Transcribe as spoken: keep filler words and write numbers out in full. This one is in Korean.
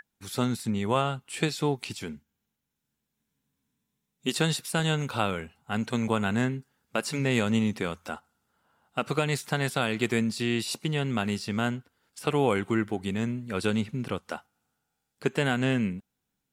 우선순위와 최소 기준. 이천십사 년 가을, 안톤과 나는 마침내 연인이 되었다. 아프가니스탄에서 알게 된 지 십이 년 만이지만 서로 얼굴 보기는 여전히 힘들었다. 그때 나는